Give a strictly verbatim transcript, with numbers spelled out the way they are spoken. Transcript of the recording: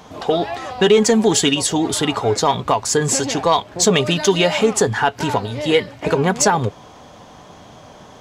通。苗栗政府水利處水利科長郭新思就講，說明會逐月去整合地方意見，係講入閘門。